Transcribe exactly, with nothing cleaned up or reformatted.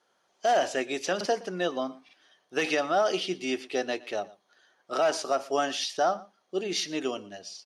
Ah tagi d tamsalt-nniḍen, d agama i k-id-yefkan akka, ɣas ɣef wannect-a ur yecni Lwennas.